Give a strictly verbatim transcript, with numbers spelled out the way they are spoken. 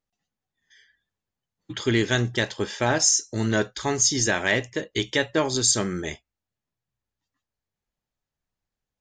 Outre les vingt-quatre faces, on note trente-six arêtes et quatorze sommets.